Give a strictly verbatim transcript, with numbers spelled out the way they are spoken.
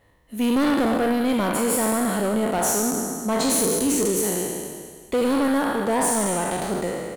विमान कंपनीने माझे सामान हरवण्यापासून माझी सुट्टी सुरू झाली तेव्हा मला उदासवाणे वाटत होते.